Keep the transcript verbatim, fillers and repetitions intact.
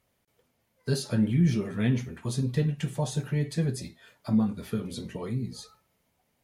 This unusual arrangement was intended to foster creativity among the firm's employees.